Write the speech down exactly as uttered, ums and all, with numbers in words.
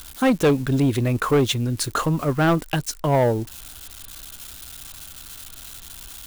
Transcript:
I don't believe in encouraging them to come around at all.